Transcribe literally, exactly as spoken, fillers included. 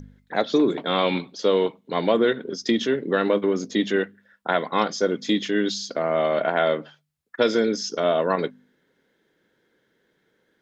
Absolutely. Um, so my mother is a teacher, grandmother was a teacher. I have an aunt set of teachers. Uh, I have cousins uh, around the